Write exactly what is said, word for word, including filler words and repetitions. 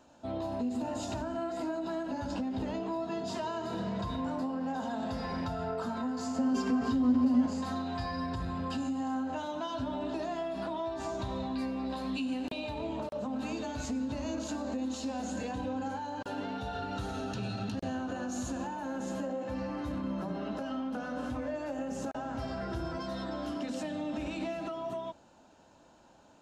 Estas ganas tremendas que tengo de echar a volar, como estas gaviotas que hablan a lo lejos, y en mi hombro dolida silencio te echaste a llorar y me abrazaste con tanta fuerza que sentí que todo